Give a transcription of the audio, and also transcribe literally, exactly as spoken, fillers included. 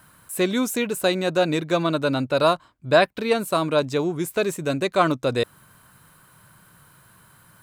Seleucid ಸೈನ್ಯದ ನಿರ್ಗಮನದ ನಂತರ ಬ್ಯಾಕ್ಟ್ರಿಯನ್ ಸಾಮ್ರಾಜ್ಯವು ವಿಸ್ತರಿಸಿದಂತೆ ಕಾಣುತ್ತದೆ.